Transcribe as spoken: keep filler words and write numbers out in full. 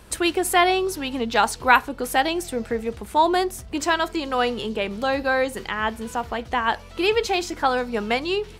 Tweaker settings, where you can adjust graphical settings to improve your performance. You can turn off the annoying in-game logos and ads and stuff like that. You can even change the color of your menu.